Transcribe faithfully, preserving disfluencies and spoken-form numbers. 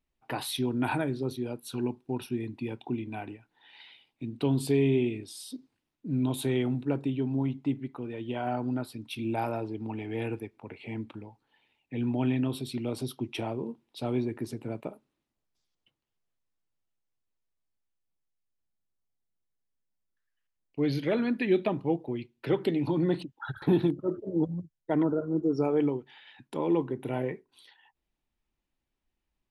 vacacionar a esa ciudad solo por su identidad culinaria. Entonces, no sé, un platillo muy típico de allá, unas enchiladas de mole verde, por ejemplo. El mole, no sé si lo has escuchado, ¿sabes de qué se trata? Pues realmente yo tampoco, y creo que ningún mexicano, creo que ningún mexicano realmente sabe lo, todo lo que trae.